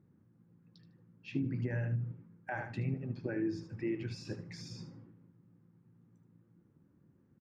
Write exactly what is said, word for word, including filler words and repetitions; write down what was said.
She began acting in plays at the age of six.